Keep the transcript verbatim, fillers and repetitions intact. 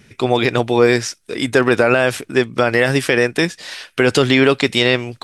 como que no puedes interpretarla de, de maneras diferentes, pero estos libros que tienen